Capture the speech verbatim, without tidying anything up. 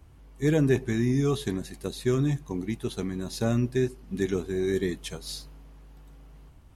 Eran despedidos en las estaciones con gritos amenazantes de los de derechas.